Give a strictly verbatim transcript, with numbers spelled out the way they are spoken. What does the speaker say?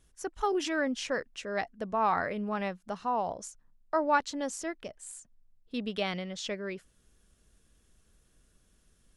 Suppose you're in church or at the bar in one of the halls, or watching a circus, he began in a sugary